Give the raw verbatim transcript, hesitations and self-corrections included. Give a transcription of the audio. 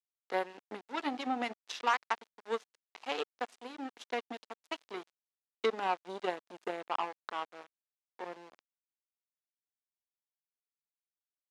Denn mir wurde in dem Moment schlagartig bewusst, hey, das Leben stellt mir tatsächlich immer wieder dieselbe Aufgabe. Und